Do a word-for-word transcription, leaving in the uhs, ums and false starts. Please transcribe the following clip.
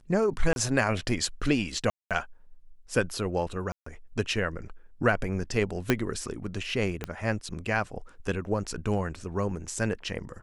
"No personalities, please, Doctor," said Sir Walter Raleigh, the chairman, rapping the table vigorously with the shade of a handsome gavel that had once adorned the Roman Senate chamber.